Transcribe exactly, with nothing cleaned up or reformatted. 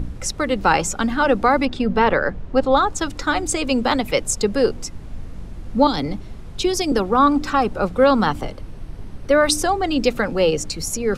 Expert advice on how to barbecue better with lots of time-saving benefits to boot. one. Choosing the wrong type of grill method. There are so many different ways to sear